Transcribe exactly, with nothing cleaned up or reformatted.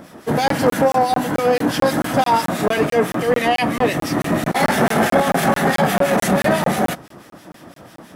The backs are full. I'm going to go ahead and short the top. Let it go for three and a half minutes.